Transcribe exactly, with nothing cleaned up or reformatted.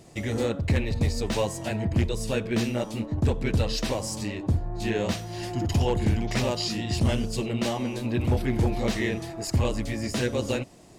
Nie gehört, kenn ich nicht sowas. Ein Hybrid aus zwei Behinderten, doppelter Spasti. Yeah, du Trottel, du Klatschi. Ich mein, mit so nem Namen in den Mobbing-Bunker gehen ist quasi wie sich selber sein.